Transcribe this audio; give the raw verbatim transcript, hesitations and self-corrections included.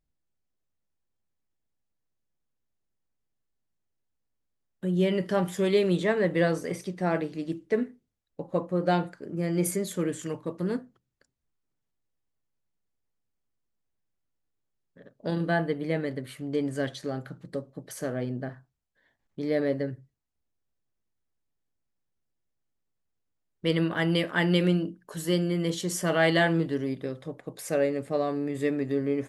Yerini tam söyleyemeyeceğim de biraz eski tarihli gittim. O kapıdan yani nesini soruyorsun o kapının? Onu ben de bilemedim şimdi denize açılan kapı Topkapı Sarayı'nda. Bilemedim. Benim anne, annemin kuzeninin eşi saraylar müdürüydü. Topkapı Sarayı'nın falan müze müdürlüğünü